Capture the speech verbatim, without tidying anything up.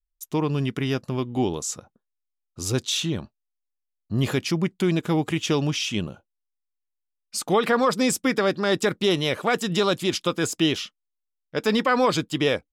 в сторону неприятного голоса. «Зачем? Не хочу быть той, на кого кричал мужчина». «Сколько можно испытывать мое терпение? Хватит делать вид, что ты спишь! Это не поможет тебе!